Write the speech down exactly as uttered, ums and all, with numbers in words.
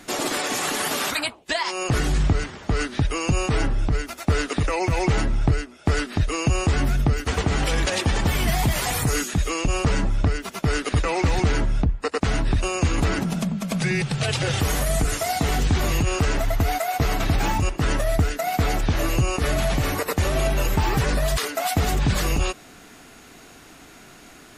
Bring it back.